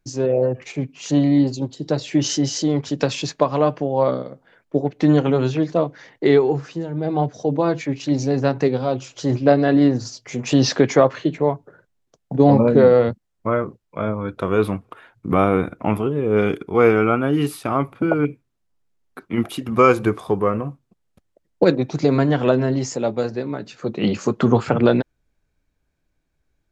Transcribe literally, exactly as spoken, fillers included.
Euh, Tu utilises une petite astuce ici, une petite astuce par là pour, euh, pour obtenir le résultat. Et au final, même en proba, tu utilises les intégrales, tu utilises l'analyse, tu utilises ce que tu as appris, tu vois. Donc, Ouais, euh, ouais, ouais, ouais, t'as raison. Bah, en vrai, euh, ouais, l'analyse, c'est un peu une petite base de proba, non? ouais, de toutes les manières, l'analyse, c'est la base des maths. Il faut, il faut toujours faire de l'analyse.